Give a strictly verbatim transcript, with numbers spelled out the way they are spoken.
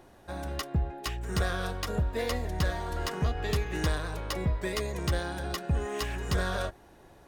nakupenda, my baby, nakupenda.